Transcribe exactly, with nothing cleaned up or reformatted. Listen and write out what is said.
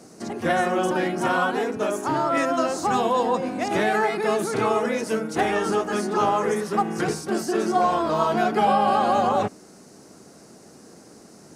Caroling's on in the, in the snow, scary ghost stories and tales of the glories of Christmases long, long ago.